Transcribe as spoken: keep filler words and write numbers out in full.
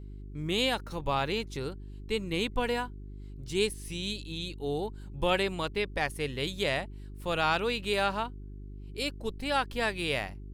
में अखबारें च ते नेईं पढ़ेआ जे सी ई ओ बड़े मते पैसे लेइयै फरार होई गेआ हा। एह् कु'त्थै आखेआ गेआ ऐ?